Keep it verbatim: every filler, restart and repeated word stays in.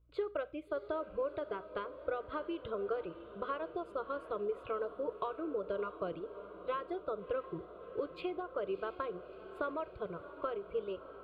ପାଞ୍ଚ ପ୍ରତିଶତ ଭୋଟଦାତା ପ୍ରଭାବୀ ଢଙ୍ଗରେ ଭାରତ ସହ ସମ୍ମିଶ୍ରଣକୁ ଅନୁମୋଦନ କରି ରାଜତନ୍ତ୍ରକୁ ଉଚ୍ଛେଦ କରିବା ପାଇଁ ସମର୍ଥନ କରିଥିଲେ।